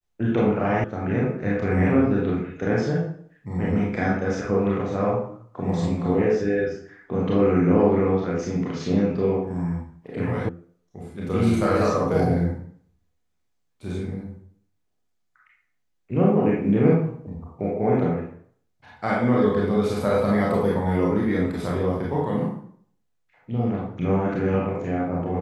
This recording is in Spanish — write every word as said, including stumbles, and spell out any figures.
El Tomb Raider también, el primero, el del dos mil trece. Me, me Ujú. encanta ese juego, me lo he pasado como cinco Mm, veces, con todos los logros al cien por ciento. mm, qué guay. Eh, Uf, y entonces y esta vez es como... aparte... Sí, sí. No, no, dime, cu- cuéntame. Ah, no, digo que entonces estarás también a tope con el Oblivion que salió hace poco, ¿no? No, no, no he tenido la oportunidad tampoco